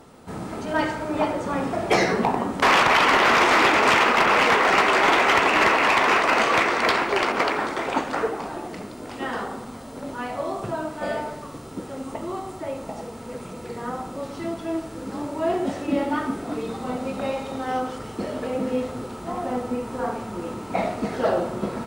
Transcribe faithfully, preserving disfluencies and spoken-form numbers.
Would you like to come and get the time?